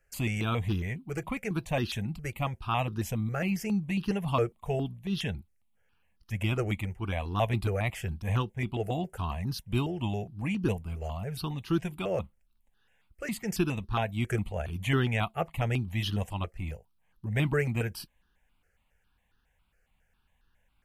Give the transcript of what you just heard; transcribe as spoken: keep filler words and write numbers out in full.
C E O here with a quick invitation to become part of this amazing beacon of hope called Vision. Together we can put our love into action to help people of all kinds build or rebuild their lives on the truth of God. Please consider the part you can play during our upcoming Visionathon appeal, remembering that it's